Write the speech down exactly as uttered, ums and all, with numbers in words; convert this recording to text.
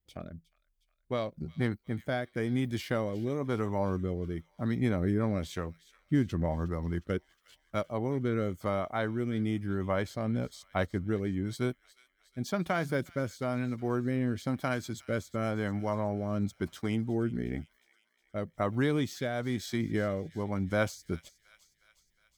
time. Well, in, in fact, they need to show a little bit of vulnerability. I mean, you know, you don't want to show huge vulnerability, but a, a little bit of, uh, I really need your advice on this. I could really use it. And sometimes that's best done in a board meeting, or sometimes it's best done in one-on-ones between board meetings. A, a really savvy C E O will invest the